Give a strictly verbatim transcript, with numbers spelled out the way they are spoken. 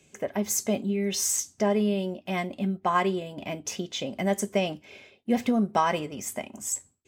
that I've spent years studying and embodying and teaching. And that's the thing. You have to embody these things.